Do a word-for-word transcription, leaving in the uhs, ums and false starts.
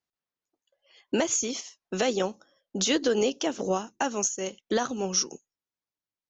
Massif, vaillant, Dieudonné Cavrois avançait, l'arme en joue.